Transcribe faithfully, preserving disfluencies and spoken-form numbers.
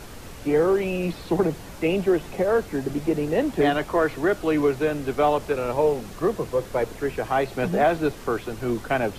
scary, sort of dangerous character to be getting into. And of course, Ripley was then developed in a whole group of books by Patricia Highsmith mm-hmm. as this person who kind of